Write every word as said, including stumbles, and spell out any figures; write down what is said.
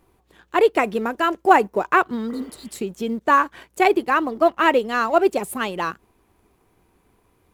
啊，你家己嘛敢怪怪，啊，毋啉水喙真焦，才一直甲我问讲阿玲啊，我要食啥啦？